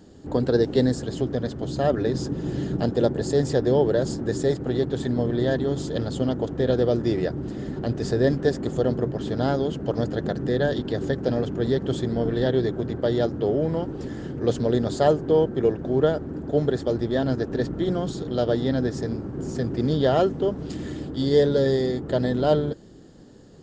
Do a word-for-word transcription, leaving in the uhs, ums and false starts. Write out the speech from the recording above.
contra de quienes resulten responsables ante la presencia de obras de seis proyectos inmobiliarios en la zona costera de Valdivia, antecedentes que fueron proporcionados por nuestra cartera y que afectan a los proyectos inmobiliarios de Cutipay Alto uno, Los Molinos Alto, Pilolcura, Cumbres Valdivianas de Tres Pinos, La Ballena de Centinilla Alto y el eh, Canelal